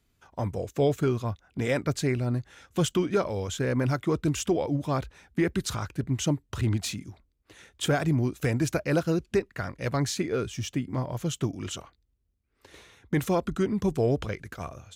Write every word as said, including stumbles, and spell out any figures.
Om vores forfædre, neandertalerne, forstod jeg også, at man har gjort dem stor uret ved at betragte dem som primitive. Tværtimod fandtes der allerede dengang avancerede systemer og forståelser. Men for at begynde på vores breddegrader,